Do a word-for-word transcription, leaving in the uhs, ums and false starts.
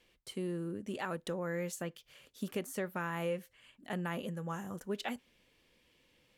to the outdoors. Like he could survive a night in the wild, which I